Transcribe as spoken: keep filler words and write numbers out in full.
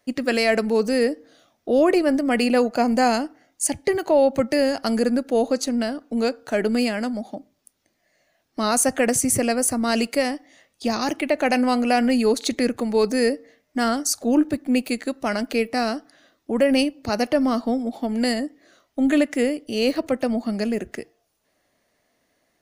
வீட்டு விளையாடும்போது ஓடி வந்து மடியில் உட்காந்தா சட்டுன்னு கோவப்பட்டு அங்கிருந்து போக சொன்ன உங்கள் கடுமையான முகம். மாத கடைசி செலவை சமாளிக்க யார்கிட்ட கடன் வாங்கலான்னு யோசிச்சுட்டு இருக்கும்போது நான் ஸ்கூல் பிக்னிக்கு பணம் கேட்டால் உடனே பதட்டமாகும் முகம்னு உங்களுக்கு ஏகப்பட்ட முகங்கள் இருக்குது.